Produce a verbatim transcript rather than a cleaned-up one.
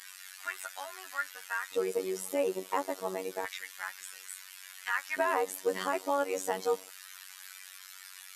Quince only works with factories that use safe and ethical manufacturing practices. Pack your bags with high-quality essentials